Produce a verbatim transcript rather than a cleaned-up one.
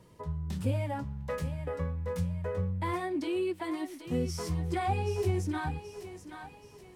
Get up, get up, and even if this day is not